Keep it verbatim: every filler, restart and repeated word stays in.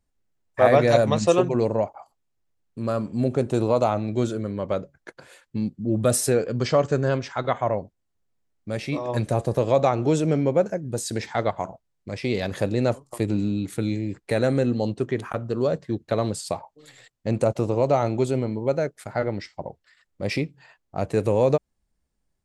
حاجة مبادئك من مثلا. سبل الراحة. ما ممكن تتغاضى عن جزء من مبادئك، م- وبس بشرط ان هي مش حاجة حرام. ماشي، اه. انت هتتغاضى عن جزء من مبادئك بس مش حاجة حرام. ماشي، يعني خلينا في ال... في الكلام المنطقي لحد دلوقتي والكلام الصح. انت هتتغاضى عن جزء من مبادئك في حاجة مش حرام. ماشي، هتتغاضى